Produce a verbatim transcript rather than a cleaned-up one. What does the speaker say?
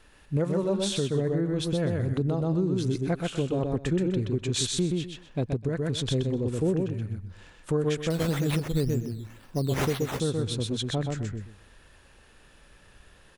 Nevertheless, Sir Gregory was there, and did not lose the excellent opportunity which his speech at the breakfast table afforded him, for expressing his opinion on the civil service of his country.